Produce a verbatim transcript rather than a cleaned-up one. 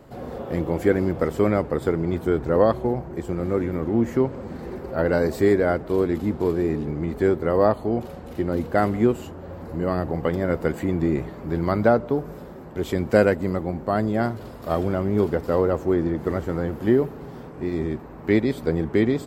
en confiar en mi persona para ser ministro de Trabajo. Es un honor y un orgullo. Agradecer a todo el equipo del Ministerio de Trabajo, que no hay cambios, me van a acompañar hasta el fin de, del mandato. Presentar a quien me acompaña, a un amigo que hasta ahora fue director nacional de empleo, eh, Pérez, Daniel Pérez.